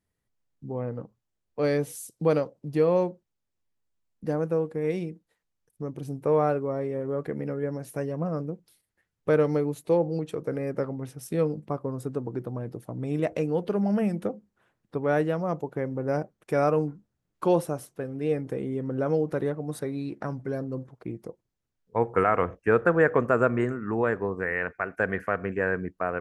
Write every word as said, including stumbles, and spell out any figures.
Bueno, pues, bueno, yo ya me tengo que ir. Me presentó algo ahí, ahí veo que mi novia me está llamando, pero me gustó mucho tener esta conversación para conocerte un poquito más de tu familia. En otro momento te voy a llamar porque en verdad quedaron cosas pendientes y en verdad me gustaría como seguir ampliando un poquito. Oh, claro. Yo te voy a contar también luego de parte de mi familia, de mi padre.